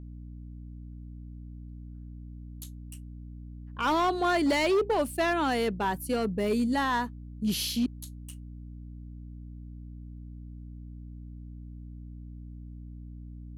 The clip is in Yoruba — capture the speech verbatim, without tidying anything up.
Àwọn ọmọ ilẹ̀ Ìgbò fẹ́ràn ẹ̀bà àti ọbẹ̀ ilá ìṣí.